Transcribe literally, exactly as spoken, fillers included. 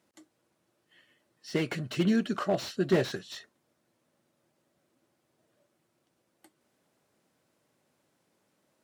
They continued across the desert.